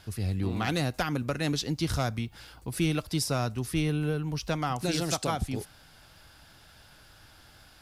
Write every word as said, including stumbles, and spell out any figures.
وفيها اليوم. معناها تعمل برنامج انتخابي وفيه الاقتصاد وفيه المجتمع وفيه الثقافي